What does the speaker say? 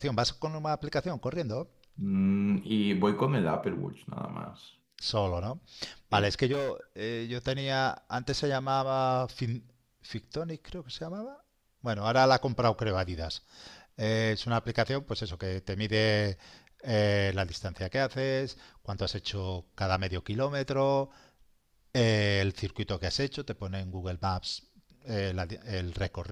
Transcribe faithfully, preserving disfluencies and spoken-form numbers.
¿Vas con una aplicación corriendo? Mm, y voy con el Apple Watch nada más. Solo, ¿no? Vale, Sí. es que yo, eh, yo tenía, antes se llamaba Fin- Fictonic, creo que se llamaba. Bueno, ahora la ha comprado creo Adidas. Eh, es una aplicación, pues eso, que te mide eh, la distancia que haces, cuánto has hecho cada medio kilómetro, eh, el circuito que has hecho, te pone en Google Maps eh, la di- el recorrido